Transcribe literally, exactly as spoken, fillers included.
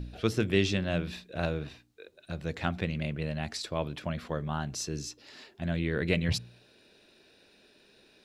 what's the vision of of of the company maybe the next twelve to twenty-four months? Is I know you're again you're